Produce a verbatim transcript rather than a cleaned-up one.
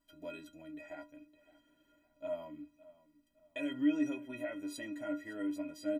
what is going to happen. Um, and I really hope we have the same kind of heroes on the Senate